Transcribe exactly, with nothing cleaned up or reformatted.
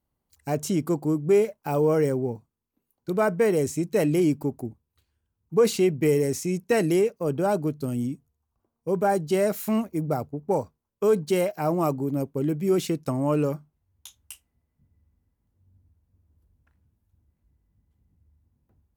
àti ìkookò gbé àwọ̀ rẹ̀ wọ̀ tó bá bẹ̀rẹ̀ sí tẹ̀lé ìkookò. Bó ṣe bẹ̀rẹ̀ sí tẹ̀lé ọ̀dọ́ àgùntàn yìí, ó bá jẹ́ fún ìgbà púpọ̀. Ó jẹ àwọn àgùntàn pẹ̀lú bí ó ṣe tàn wọ́n lọ.